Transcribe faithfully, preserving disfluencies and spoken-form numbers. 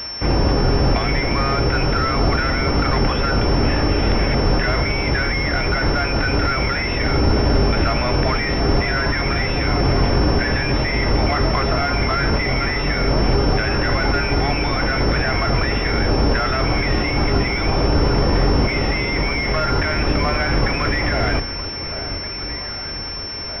Panglima Tentera Udara ke dua puluh satu, kami dari Angkatan Tentera Malaysia bersama Polis Diraja Malaysia, Agensi Penguatkuasaan Maritim Malaysia dan Jabatan Bomba dan Penyelamat Malaysia dalam misi istimewa. Misi mengibarkan semangat kemerdekaan.